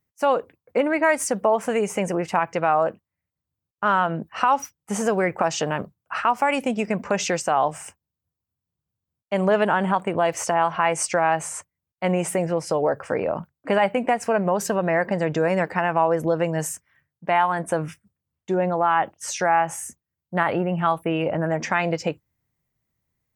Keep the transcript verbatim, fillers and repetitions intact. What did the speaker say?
So in regards to both of these things that we've talked about, um, how, this is a weird question. I'm, how far do you think you can push yourself and live an unhealthy lifestyle, high stress, and these things will still work for you? Because I think that's what most of Americans are doing. They're kind of always living this balance of doing a lot, stress, not eating healthy, and then they're trying to take